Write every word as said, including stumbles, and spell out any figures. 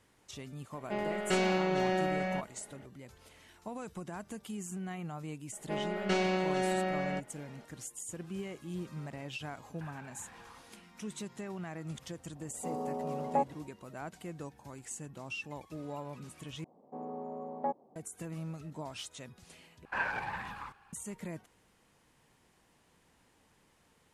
će njihova deca motiv je koristoljublje. Ovo je podatak iz najnovijeg istraživanja koje su sproveli Crveni krst Srbije i mreža Humanas. Čućete u narednih četrdesetak minuta i druge podatke do kojih se došlo u ovom istraživanju. Predstavim gošće. Sekretar